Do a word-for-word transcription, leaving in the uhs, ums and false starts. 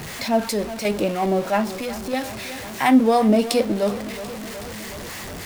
how to take a normal glass P S D F and we'll make it look